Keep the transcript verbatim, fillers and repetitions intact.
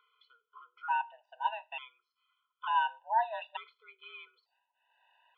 and some other things. Um, Warriors next three games